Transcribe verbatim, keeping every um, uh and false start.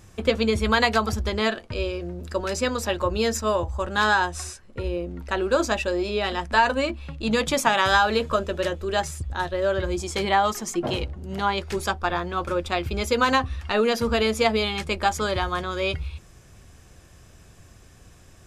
Este fin de semana que vamos a tener, eh, como decíamos al comienzo, jornadas eh, calurosas, yo diría, en la tarde, y noches agradables con temperaturas alrededor de los dieciséis grados, así que no hay excusas para no aprovechar el fin de semana. Algunas sugerencias vienen en este caso de la mano de